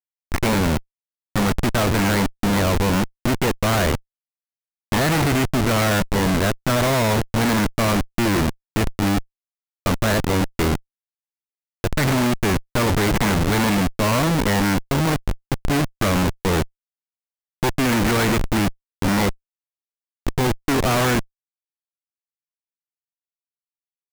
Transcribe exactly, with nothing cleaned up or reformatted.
from the two thousand nineteen album, We Get By. That introduces our, and that's not all, Women in Song two, this week on Planet Landscape. The second week is Celebration of Women in Song, and so much to choose from, of course. Hope you enjoy this week's mix. Close two hours